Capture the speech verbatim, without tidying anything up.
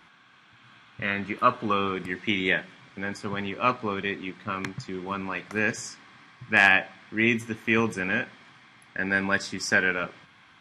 and you upload your P D F. And then so when you upload it, you come to one like this that reads the fields in it and then lets you set it up.